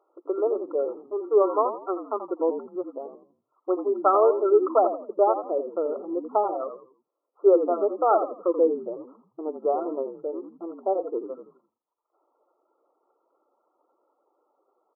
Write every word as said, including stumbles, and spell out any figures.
the minister into a most uncomfortable position when he followed the request to baptize her and the child. She had never thought of probation and examination and catechism.